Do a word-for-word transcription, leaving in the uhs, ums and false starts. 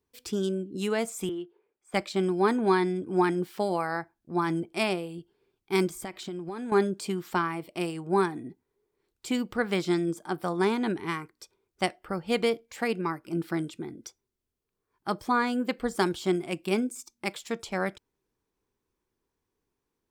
fifteen U S C Section one one one four one A and Section one one two five A one, two provisions of the Lanham Act that prohibit trademark infringement, applying the presumption against extraterritorial